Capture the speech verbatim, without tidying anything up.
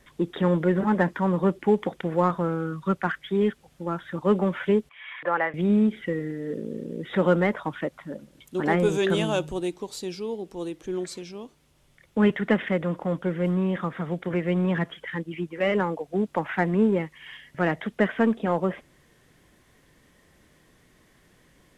et qui ont besoin d'un temps de repos pour pouvoir euh, repartir, pour pouvoir se regonfler dans la vie, se, se remettre en fait. Donc voilà, on peut venir comme... pour des courts séjours ou pour des plus longs séjours ? Oui, tout à fait. Donc on peut venir, enfin vous pouvez venir à titre individuel, en groupe, en famille. Voilà, toute personne qui en ressent